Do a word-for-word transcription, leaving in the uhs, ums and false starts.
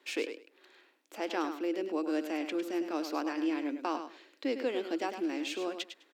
税。财长弗雷登伯格在周三告诉澳大利亚人报，对个人和家庭来说，